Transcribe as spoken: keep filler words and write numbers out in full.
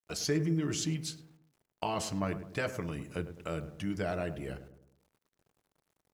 uh, saving the receipts, awesome. I definitely uh, uh, do that idea.